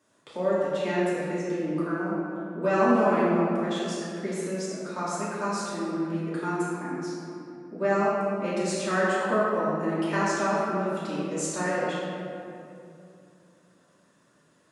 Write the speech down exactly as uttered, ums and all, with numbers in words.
toward the chance of his being colonel, well knowing what precious caprices a costly costume would be the consequence. Well, a discharged corporal in a cast-off mufti is stylish.